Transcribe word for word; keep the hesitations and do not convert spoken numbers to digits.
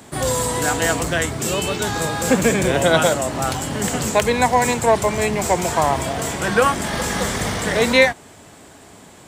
Laki ako guys. Tropa to, tropa. Tropa, tropa. Sabihin na ko ano yung tropa mo, yun yung kamukha mo. Hello? Eh, hindi.